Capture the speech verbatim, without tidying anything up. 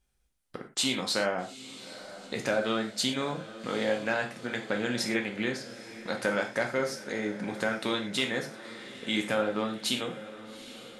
pero en chino, o sea, estaba todo en chino, no había nada escrito en español, ni siquiera en inglés. Hasta las cajas eh, te mostraban todo en yenes y estaba todo en chino.